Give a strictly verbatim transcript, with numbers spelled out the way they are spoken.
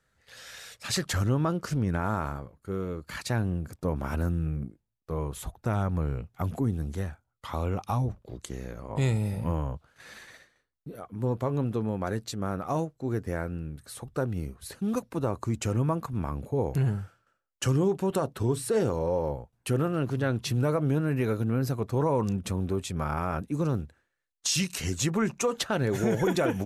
사실 전어만큼이나 그 가장 또 많은 또 속담을 안고 있는 게 가을 아홉국이에요. 예. 어. 뭐 방금도 뭐 말했지만 아홉국에 대한 속담이 생각보다 거의 전어만큼 많고 음. 전어보다 더 세요. 전어는 그냥 집 나간 며느리가 그냥 사고 돌아오는 정도지만 이거는 지 계집을 쫓아내고 혼자